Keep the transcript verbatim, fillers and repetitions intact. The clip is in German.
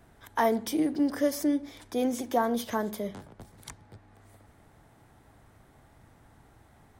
Einen Typen küssen, den sie gar nicht kannte.